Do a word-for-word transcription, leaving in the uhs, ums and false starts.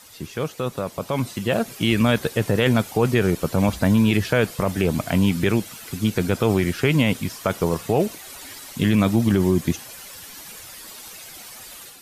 еще что-то, а потом сидят, и, ну, это, это реально кодеры, потому что они не решают проблемы. Они берут какие-то готовые решения из Stack Overflow или нагугливают